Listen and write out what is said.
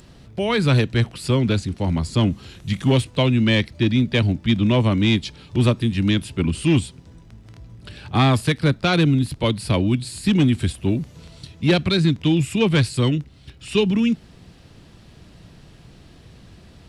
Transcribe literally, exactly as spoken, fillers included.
Após a repercussão dessa informação de que o Hospital Unimed teria interrompido novamente os atendimentos pelo SUS, a secretária municipal de saúde se manifestou e apresentou sua versão sobre o